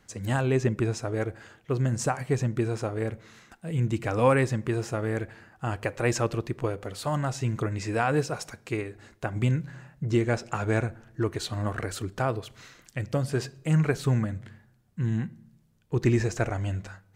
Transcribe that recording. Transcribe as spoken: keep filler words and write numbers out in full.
señales, empiezas a ver los mensajes, empiezas a ver indicadores, empiezas a ver uh, que atraes a otro tipo de personas, sincronicidades, hasta que también llegas a ver lo que son los resultados. Entonces, en resumen, mmm, utiliza esta herramienta.